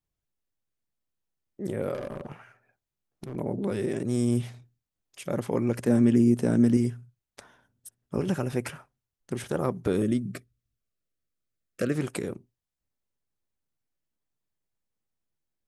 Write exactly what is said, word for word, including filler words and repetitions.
يا انا والله يعني مش عارف اقول لك تعمل ايه تعمل ايه. اقول لك على فكرة، انت مش بتلعب ليج؟ انت ليفل كام؟